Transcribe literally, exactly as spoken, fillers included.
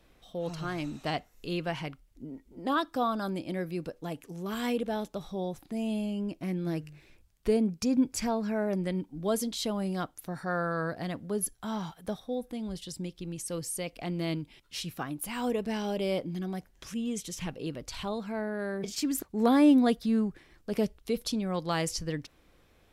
whole time that Ava had not gone on the interview, but like lied about the whole thing and like then didn't tell her and then wasn't showing up for her. And it was, oh, the whole thing was just making me so sick. And then she finds out about it. And then I'm like, please just have Ava tell her. She was lying like you, like a fifteen-year-old lies to their